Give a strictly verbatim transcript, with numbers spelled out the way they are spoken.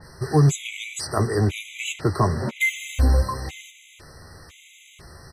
und am Ende bekommen.